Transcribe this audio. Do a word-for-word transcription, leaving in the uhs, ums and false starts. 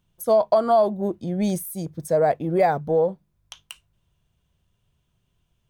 Sọ ọnụọgụ iri isii pụtara iri abụọ.